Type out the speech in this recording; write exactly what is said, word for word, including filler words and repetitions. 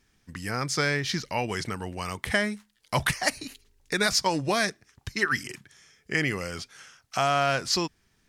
Beyonce, she's always number one, okay? Okay? And that's on what? Period. Anyways, uh, so